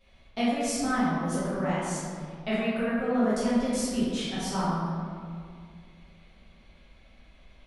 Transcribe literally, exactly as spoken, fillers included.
Every smile was a caress, every gurgle of attempted speech a song.